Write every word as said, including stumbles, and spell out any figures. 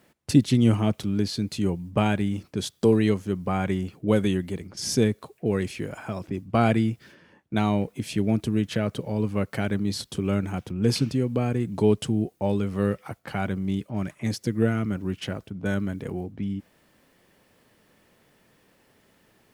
teaching you how to listen to your body, the story of your body, whether you're getting sick or if you're a healthy body. Now, if you want to reach out to Oliver Academies to learn how to listen to your body, go to Oliver Academy on Instagram and reach out to them, and there will be